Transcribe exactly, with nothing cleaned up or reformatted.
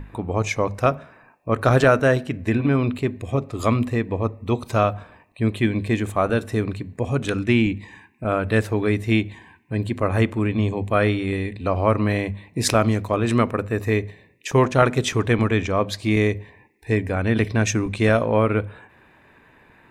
کو بہت شوق تھا، اور کہا جاتا ہے کہ دل میں ان کے بہت غم تھے، بہت دکھ تھا، کیونکہ ان کے جو فادر تھے ان کی بہت جلدی ڈیتھ ہو گئی تھی، ان کی پڑھائی پوری نہیں ہو پائی، یہ لاہور میں اسلامیہ کالج میں پڑھتے تھے، چھوڑ چھاڑ کے چھوٹے موٹے جابز کیے، پھر گانے لکھنا شروع کیا، اور